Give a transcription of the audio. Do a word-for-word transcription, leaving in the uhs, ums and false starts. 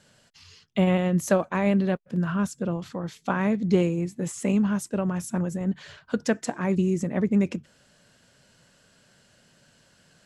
And so I ended up in the hospital for five days, the same hospital my son was in, hooked up to I Vs and everything they could